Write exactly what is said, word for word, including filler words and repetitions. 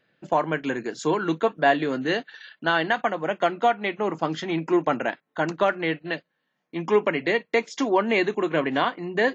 ஃபார்மேட்ல இருக்கு. So lookup value வந்து நான் என்ன பண்ண போறேன், கன்கார்டினேட்னு ஒரு ஃபங்க்ஷன் இன்க்ளூட் பண்றேன். கன்கார்டினேட்னு இன்க்ளூட் பண்ணிட்டு டெக்ஸ்ட் ஒன்னு எது கொடுக்குறேன் அப்படின்னா இந்த